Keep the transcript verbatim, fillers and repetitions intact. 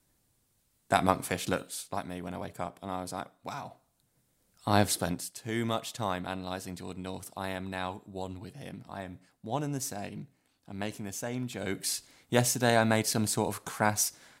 that monkfish looks like me when I wake up. And I was like, wow, I have spent too much time analysing Jordan North. I am now one with him. I am one and the same. I'm making the same jokes. Yesterday I made some sort of crass